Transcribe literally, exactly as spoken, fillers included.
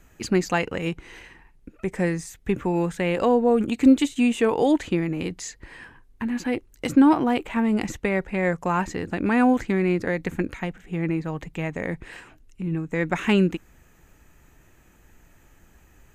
me slightly, because people will say, oh, well, you can just use your old hearing aids. And I was like, it's not like having a spare pair of glasses. Like, my old hearing aids are a different type of hearing aids altogether. You know, they're behind the